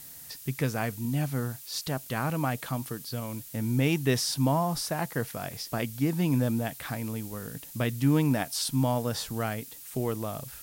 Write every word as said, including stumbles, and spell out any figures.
because I've never stepped out of my comfort zone and made this small sacrifice by giving them that kindly word, by doing that smallest right for love.